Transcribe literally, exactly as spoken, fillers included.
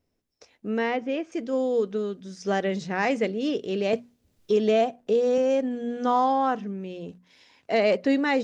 Mas esse do, do- dos laranjais ali, ele é, ele é enorme. É, tu imagina.